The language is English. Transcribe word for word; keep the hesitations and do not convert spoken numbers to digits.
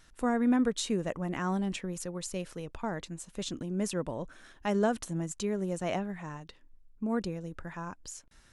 For I remember, too, that when Alan and Teresa were safely apart and sufficiently miserable, I loved them as dearly as I ever had. More dearly, perhaps.